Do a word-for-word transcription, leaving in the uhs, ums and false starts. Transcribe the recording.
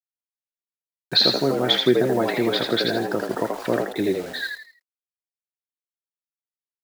The software was written while he was a president of Rockford, Illinois.